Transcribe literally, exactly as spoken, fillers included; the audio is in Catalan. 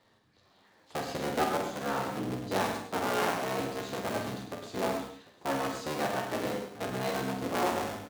Facilitar personal i mitjans per a la realització de les inspeccions quan els siga requerit de manera motivada.